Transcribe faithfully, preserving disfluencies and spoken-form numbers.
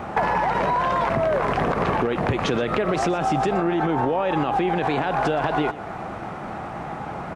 Great picture there. Gebre Selassie didn't really move wide enough, even if he had uh, had the...